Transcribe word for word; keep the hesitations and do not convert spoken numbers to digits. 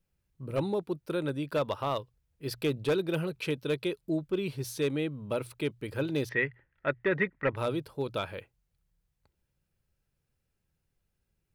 ब्रह्मपुत्र नदी का बहाव इसके जलग्रहण क्षेत्र के ऊपरी हिस्से में बर्फ के पिघलने से अत्यधिक प्रभावित होता है।